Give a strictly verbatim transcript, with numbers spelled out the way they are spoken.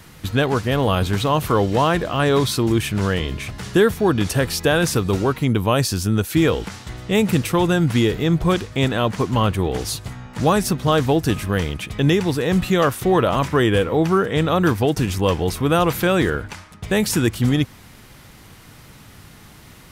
Network analyzers offer a wide I O solution range, therefore detect status of the working devices in the field and control them via input and output modules. Wide supply voltage range enables N P R four to operate at over and under voltage levels without a failure, thanks to the communication